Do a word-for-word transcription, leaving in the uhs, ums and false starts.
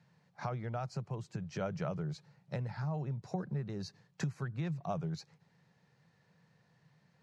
how you're not supposed to judge others, and how important it is to forgive others.